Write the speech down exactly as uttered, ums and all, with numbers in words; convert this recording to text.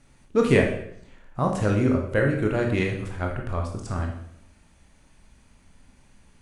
Look here, I'll tell you a very good idea of how to pass the time.